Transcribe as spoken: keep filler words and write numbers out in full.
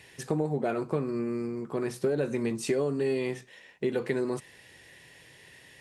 es como jugaron con, con esto de las dimensiones y lo que nos